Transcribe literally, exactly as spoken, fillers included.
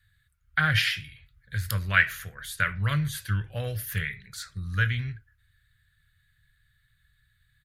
Ashi is the life force that runs through all things living